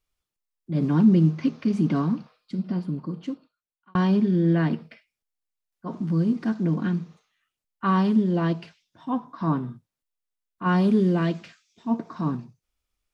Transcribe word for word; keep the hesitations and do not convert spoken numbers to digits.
Để nói mình thích cái gì đó, chúng ta dùng cấu trúc I like cộng với các đồ ăn. I like popcorn. I like popcorn.